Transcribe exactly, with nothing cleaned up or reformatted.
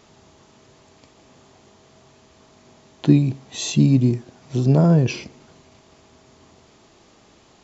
ты сири знаешь